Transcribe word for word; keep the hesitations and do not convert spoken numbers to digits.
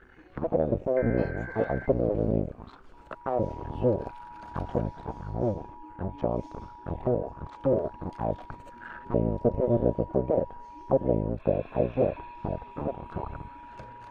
Johnson, and Hall, and Stewart, and Tyson, things that he never forget, but things that I get at other times.